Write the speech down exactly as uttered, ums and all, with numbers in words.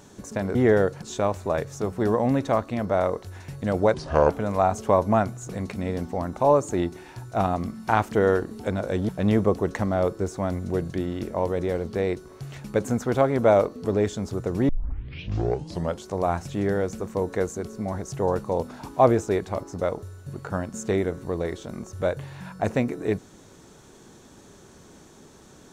extended year shelf life. So if we were only talking about, you know, what's happened in the last twelve months in Canadian foreign policy, um, after an, a, a new book would come out, this one would be already out of date. But since we're talking about relations with the region, not so much the last year as the focus, it's more historical. Obviously it talks about the current state of relations, but I think it